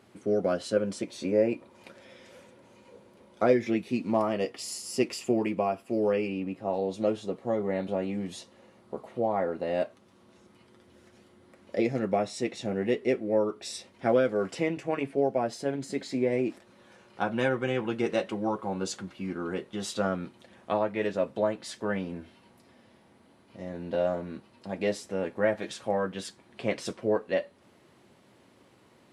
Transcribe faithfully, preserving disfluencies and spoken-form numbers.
four by seven sixty-eight. I usually keep mine at six forty by four eighty because most of the programs I use require that. eight hundred by six hundred, it, it works. However, ten twenty-four by seven sixty-eight, I've never been able to get that to work on this computer. It just, um, all I get is a blank screen. And, um, I guess the graphics card just can't support that